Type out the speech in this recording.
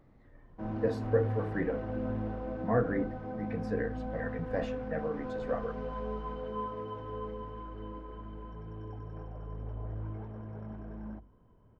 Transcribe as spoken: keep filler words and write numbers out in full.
Desperate for freedom, Marguerite reconsiders, but her confession never reaches Robert.